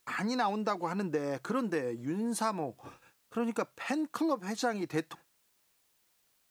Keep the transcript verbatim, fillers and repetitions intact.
많이 나온다고 하는데, 그런데 윤사모, 그러니까 팬클럽 회장이 대통령